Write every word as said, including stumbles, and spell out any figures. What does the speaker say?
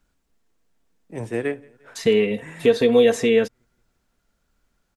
¿En serio? Sí, yo soy muy así.